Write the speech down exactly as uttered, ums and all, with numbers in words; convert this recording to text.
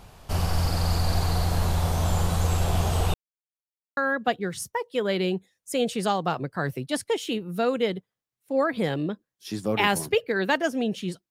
Her, but you're speculating, saying she's all about McCarthy. Just because she voted for him she's voted as for speaker, that doesn't mean she's